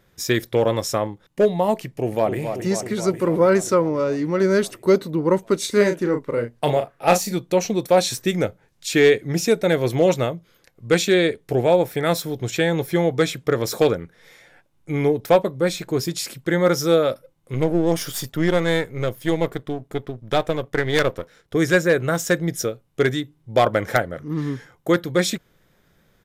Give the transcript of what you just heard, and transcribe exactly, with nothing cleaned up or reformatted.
се и втора насам. По-малки провали. Ти искаш за провали само, а има ли нещо, което добро впечатление ти направи? Ама аз и до, точно до това ще стигна, че Мисията невъзможна беше провал в финансово отношение, но филмът беше превъзходен. Но това пък беше класически пример за много лошо ситуиране на филма като, като дата на премиерата. Той излезе една седмица преди Барбенхаймер, mm-hmm. което беше